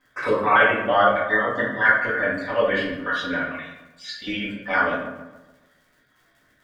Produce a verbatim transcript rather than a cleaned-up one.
provided by American actor and television personality Steve Allen.